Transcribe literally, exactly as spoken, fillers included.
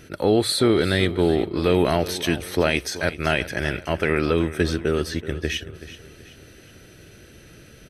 Also enable low-altitude flights at night and in other low-visibility conditions.